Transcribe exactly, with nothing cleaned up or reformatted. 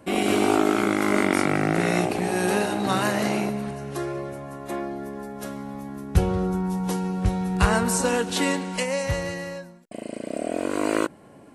I'm searching